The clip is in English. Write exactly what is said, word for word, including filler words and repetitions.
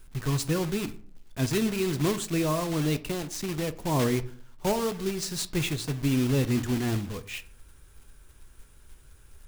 because they'll be, as Indians mostly are when they can't see their quarry, horribly suspicious of being led into an ambush.